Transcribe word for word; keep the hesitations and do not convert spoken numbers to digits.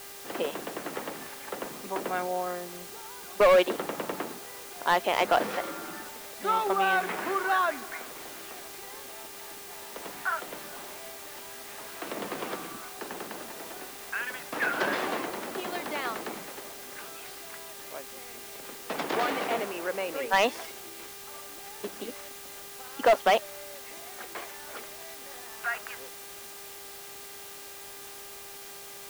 Okay. Broke my warn. Broke already. I can. I got set. No coming in. Healer down. One enemy remaining. Nice. He got spike.